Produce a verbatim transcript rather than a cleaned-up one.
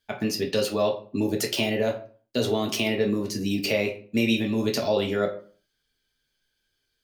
Happens if it does well, move it to Canada. Does well in Canada, move it to the U K, maybe even move it to all of Europe.